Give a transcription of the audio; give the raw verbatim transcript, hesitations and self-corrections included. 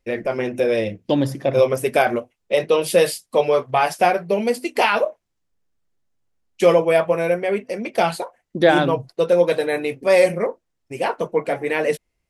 directamente de, de Domesticarlo. domesticarlo. Entonces, como va a estar domesticado, yo lo voy a poner en mi, habi- en mi casa y Ya, no, no tengo que tener ni perro ni gato, porque al final es